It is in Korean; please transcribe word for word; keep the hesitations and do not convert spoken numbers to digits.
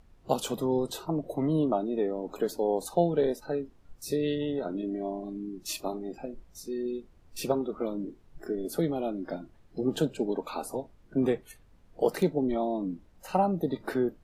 아, 저도 참 고민이 많이 돼요. 그래서 서울에 살지 아니면 지방에 살지, 지방도 그런 그 소위 말하는 그러니까 농촌 쪽으로 가서, 근데 어떻게 보면 사람들이 그